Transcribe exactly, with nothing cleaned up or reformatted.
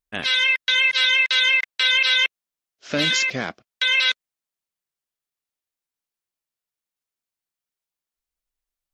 Eh. Thanks, Cap.